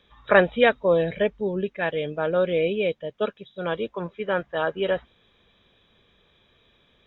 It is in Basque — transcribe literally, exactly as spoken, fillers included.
Frantziako Errepublikaren baloreei eta etorkizunari konfiantza adierazi zuen.